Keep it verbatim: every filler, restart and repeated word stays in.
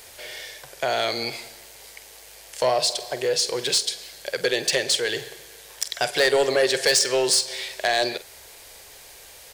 um, fast, I guess, or just a bit intense, really. I've played all the major festivals, and